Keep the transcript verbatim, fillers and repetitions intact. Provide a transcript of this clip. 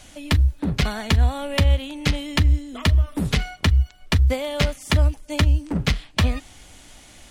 I already knew there was something in